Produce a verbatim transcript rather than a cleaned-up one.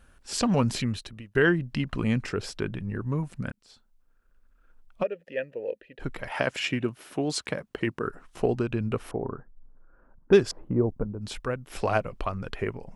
Someone seems to be very deeply interested in your movements. Out of the envelope, he took a half sheet of foolscap paper, folded into four. This he opened and spread flat upon the table.